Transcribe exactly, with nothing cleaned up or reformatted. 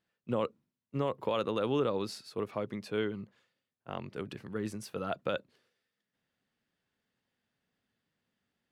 not not quite at the level that I was sort of hoping to, and um, there were different reasons for that. But